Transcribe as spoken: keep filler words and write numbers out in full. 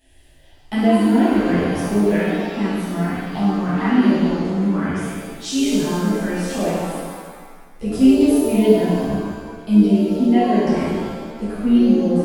And as Margaret is older, handsomer, and more amiable than Morris, she is now the first choice. The king disputed nothing. Indeed, he never did. The queen rules